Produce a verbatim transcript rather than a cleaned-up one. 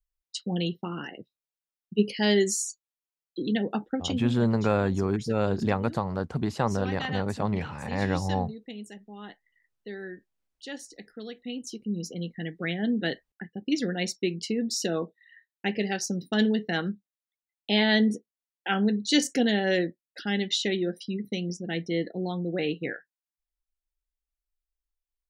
twenty-five because, you know, 啊， approaching 就是那 个 graduation 有 or 一 so 个 两个 soon. 长得特别像 So 的 I 两 got 两 out 个 some 小女 paints. 孩， These are 然 just some 后 new paints I bought. They're just acrylic paints. You can use any kind of brand, but I thought these were nice big tubes, so I could have some fun with them. And I'm just gonna kind of show you a few things that I did along the way here.